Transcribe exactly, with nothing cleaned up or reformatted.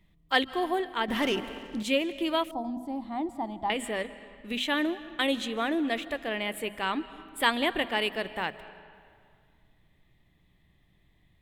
Alcohol आधारित gel किंवा फोमचे hand sanitiser विषाणू आणि जीवाणू नष्ट करण्याचे काम चांगल्या प्रकारे करतात.